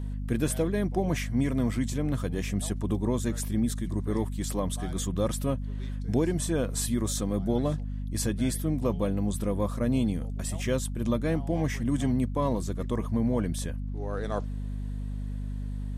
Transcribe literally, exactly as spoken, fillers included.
Предоставляем помощь мирным жителям, находящимся под угрозой экстремистской группировки «Исламское государство», боремся с вирусом Эбола и содействуем глобальному здравоохранению. А сейчас предлагаем помощь людям Непала, за которых мы молимся.